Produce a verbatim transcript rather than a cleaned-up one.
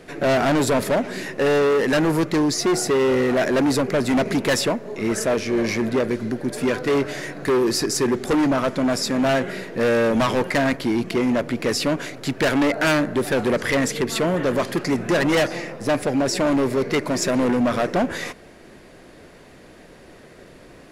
Euh, à nos enfants. Euh, la nouveauté aussi, c'est la, la mise en place d'une application, et ça je, je le dis avec beaucoup de fierté, que c'est le premier marathon national euh, marocain qui, qui a une application qui permet, un, de faire de la préinscription, d'avoir toutes les dernières informations et nouveautés concernant le marathon.